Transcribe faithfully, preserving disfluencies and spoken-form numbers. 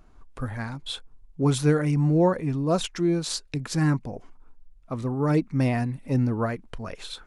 Perhaps, was there a more illustrious example of the right man in the right place?